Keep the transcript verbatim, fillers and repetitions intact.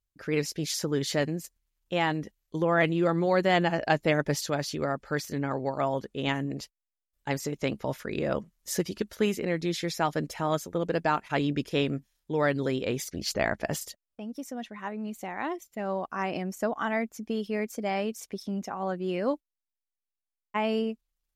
Creative Speech Solutions. And Lauren, you are more than a, a therapist to us. You are a person in our world, and I'm so thankful for you. So if you could please introduce yourself and tell us a little bit about how you became Lauren Lee, a speech therapist. Thank you so much for having me, Sarah. So I am so honored to be here today speaking to all of you. I